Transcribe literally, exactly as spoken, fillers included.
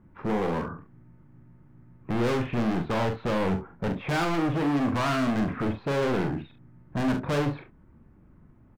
floor. The ocean is also a challenging environment for sailors and a place